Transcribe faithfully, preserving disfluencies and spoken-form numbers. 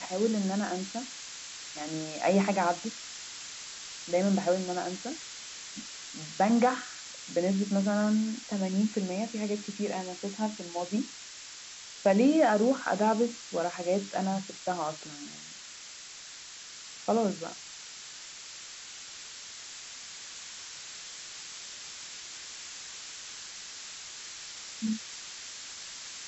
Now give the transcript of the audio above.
باحاول إن أنا أنسى، يعني أي حاجة عدِّت دايمًا باحاول إن أنا أنسى، بانجح بنسبة مثلًا تمانين في المِيّة في حاجات كتير أنا نسيتها في الماضي، فليه أروح أدعبس ورا حاجات أنا سِبتها أصلًا يعني. خلاص بقى. إمم.